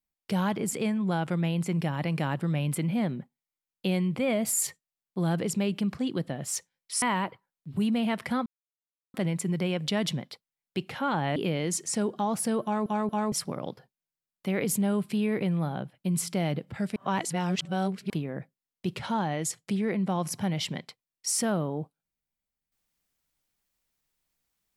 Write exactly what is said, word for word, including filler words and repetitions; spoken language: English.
God is in love, remains in God, and God remains in him. In this, love is made complete with us, so that we may have confidence in the day of judgment, because he is, so also are our, our world. There is no fear in love. Instead, perfect fear, because fear involves punishment. So,